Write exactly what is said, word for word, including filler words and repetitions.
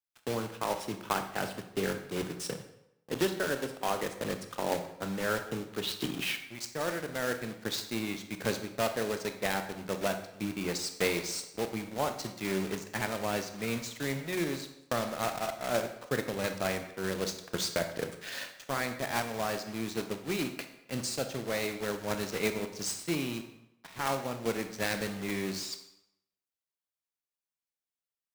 Foreign Policy Podcast with Derek Davidson. It just started this August, and it's called American Prestige. We started American Prestige because we thought there was a gap in the left media space. What we want to do is analyze mainstream news from a, a, a critical anti-imperialist perspective, trying to analyze news of the week in such a way where one is able to see how one would examine news